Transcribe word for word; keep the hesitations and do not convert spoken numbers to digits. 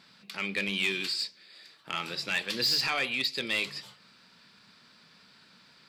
I'm going to use um, this knife. And this is how I used to make